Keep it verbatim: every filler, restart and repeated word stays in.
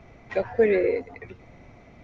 gakorerwa